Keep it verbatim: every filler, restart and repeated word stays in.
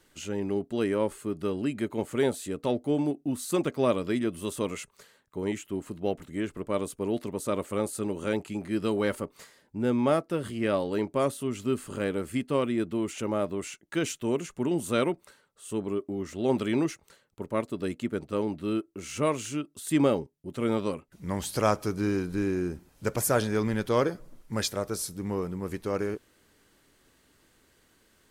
no play-off da Liga Conferência, tal como o Santa Clara da Ilha dos Açores. Com isto, o futebol português prepara-se para ultrapassar a França no ranking da UEFA. Na Mata Real, em Passos de Ferreira, vitória dos chamados Castores por um zero sobre os londrinos, por parte da equipa então de Jorge Simão, o treinador. Não se trata de, de, da passagem da eliminatória, mas trata-se de uma, de uma vitória